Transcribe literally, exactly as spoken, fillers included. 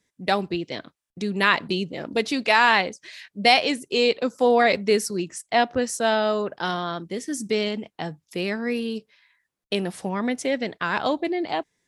don't be them. Do not be them. But you guys, that is it for this week's episode. Um, this has been a very informative and eye-opening episode.